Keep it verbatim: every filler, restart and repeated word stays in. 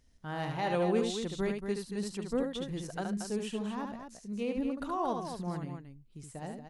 I had a wish to break this Mister Birch of his unsocial habits and gave him a call this morning, he said.